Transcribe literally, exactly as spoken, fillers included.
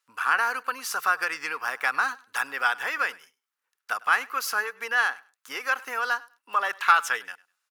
भाँडाहरू पनि सफा गरिदिनु भएकामा धन्यवाद है बहिनी। तपाईको सहयोग बिना के गर्थे होला मलाई थाहा छैन।